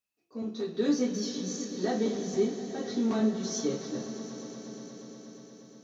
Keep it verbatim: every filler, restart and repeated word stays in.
Compte deux édifices labellisés Patrimoine du siècle.